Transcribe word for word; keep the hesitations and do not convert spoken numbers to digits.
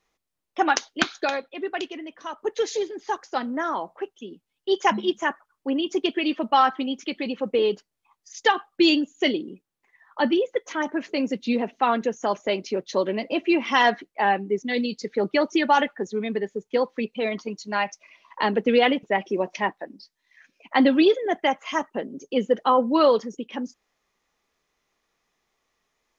Come on, let's go. Everybody get in the car. Put your shoes and socks on now, quickly. Eat up, eat up. We need to get ready for bath. We need to get ready for bed. Stop being silly. Are these the type of things that you have found yourself saying to your children? And if you have, um, there's no need to feel guilty about it, because remember, this is guilt-free parenting tonight. Um, but the reality is exactly what's happened. And the reason that that's happened is that our world has become